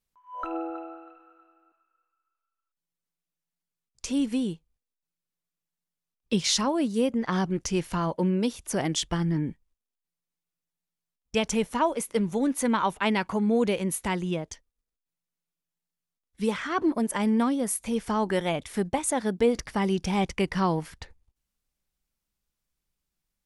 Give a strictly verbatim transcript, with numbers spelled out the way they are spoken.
T V. Ich schaue jeden Abend T V, um mich zu entspannen. Der T V ist im Wohnzimmer auf einer Kommode installiert. Wir haben uns ein neues T V-Gerät für bessere Bildqualität gekauft.